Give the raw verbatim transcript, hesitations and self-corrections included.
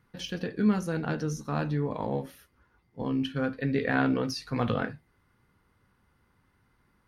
stellt er immer sein altes Radio auf und hört N D R neunzig Komma drei.